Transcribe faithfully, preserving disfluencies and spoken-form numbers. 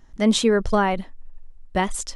Then she replied, "Best."